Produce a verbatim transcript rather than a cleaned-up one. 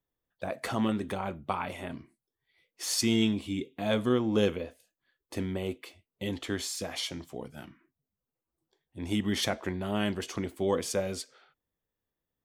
that come unto God by him, seeing he ever liveth to make intercession for them. In Hebrews chapter nine, verse twenty-four, it says,